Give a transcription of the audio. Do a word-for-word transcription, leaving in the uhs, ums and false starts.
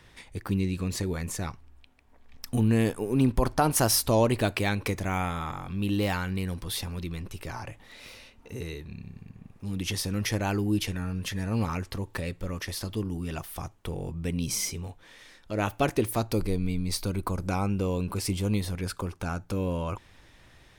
e quindi di conseguenza un, un'importanza storica che anche tra mille anni non possiamo dimenticare. Eh, uno dice se non c'era lui ce n'era, ce n'era un altro, ok, però c'è stato lui e l'ha fatto benissimo. Ora, a parte il fatto che mi, mi sto ricordando, in questi giorni mi sono riascoltato